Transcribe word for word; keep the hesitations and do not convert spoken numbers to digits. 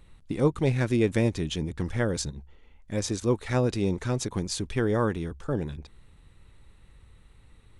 The oak may have the advantage in the comparison, as his locality and consequent superiority are permanent.